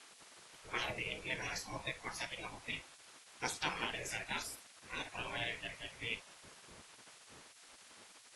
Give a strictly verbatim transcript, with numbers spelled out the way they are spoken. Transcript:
Already implemented some method for setting up the custom adding centers and provided that we